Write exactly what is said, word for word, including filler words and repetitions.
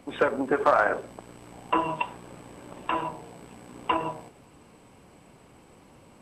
seventy-five.